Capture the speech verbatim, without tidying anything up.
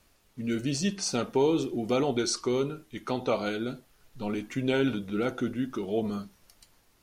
Une visite s'impose aux vallons d'Escone et Cantarell, dans les tunnels de l'aqueduc romain.